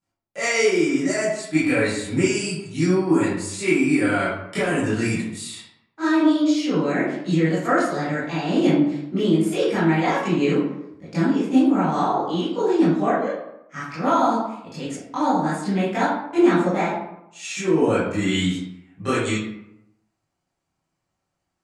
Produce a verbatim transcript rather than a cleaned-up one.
Hey, that's because me, you, and C are kind of the leaders. I mean, sure, you're the first letter A, and me and C come right after you. But don't you think we're all equally important? After all, it takes all of us to make up an alphabet. Sure, B, but you